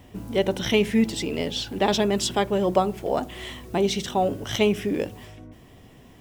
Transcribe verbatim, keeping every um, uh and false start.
Ja, dat er geen vuur te zien is. Daar zijn mensen vaak wel heel bang voor. Maar je ziet gewoon geen vuur.